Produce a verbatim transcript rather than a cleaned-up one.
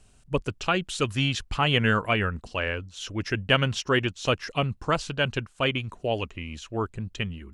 But the types of these pioneer ironclads, which had demonstrated such unprecedented fighting qualities, were continued.